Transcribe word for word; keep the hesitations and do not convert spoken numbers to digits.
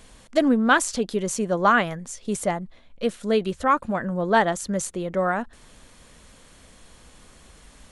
"Then we must take you to see the lions," he said, "if Lady Throckmorton will let us, Miss Theodora."